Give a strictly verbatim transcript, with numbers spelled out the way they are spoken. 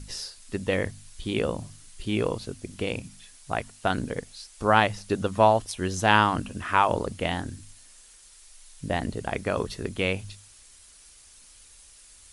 did their peal, peals at the gate, like thunders. Thrice did the vaults resound and howl again. Then did I go to the gate.